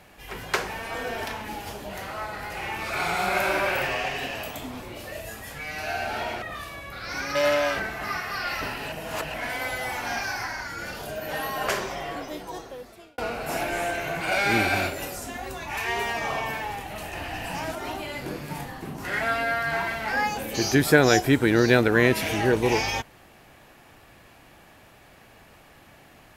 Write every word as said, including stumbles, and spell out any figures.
They do sound like people. You know, down the ranch, if you hear a little